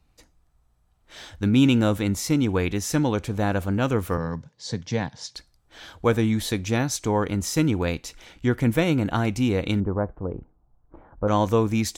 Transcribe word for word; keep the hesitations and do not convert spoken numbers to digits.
The meaning of insinuate is similar to that of another verb, suggest. Whether you suggest or insinuate, you're conveying an idea indirectly. But although these